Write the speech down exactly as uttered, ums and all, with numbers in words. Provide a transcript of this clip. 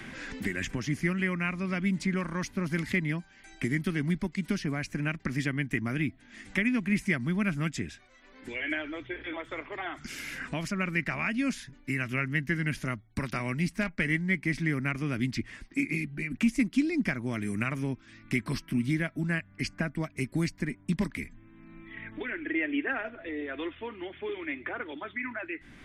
de la exposición Leonardo da Vinci, los rostros del genio, que dentro de muy poquito se va a estrenar precisamente en Madrid. Querido Cristian, muy buenas noches. Buenas noches, Master Arjona. Vamos a hablar de caballos y naturalmente de nuestra protagonista perenne, que es Leonardo da Vinci. Eh, eh, Cristian, ¿quién le encargó a Leonardo que construyera una estatua ecuestre y por qué? Bueno, en realidad, eh, Adolfo, no fue un encargo, más bien una